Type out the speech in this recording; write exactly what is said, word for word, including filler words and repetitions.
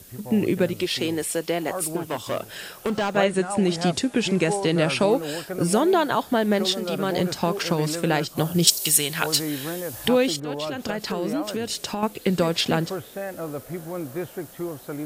über die Geschehnisse der letzten Woche. Und dabei sitzen nicht die typischen Gäste in der Show, sondern auch mal Menschen, die man in Talkshows vielleicht noch nicht gesehen hat. Durch Deutschland dreitausend wird Talk in Deutschland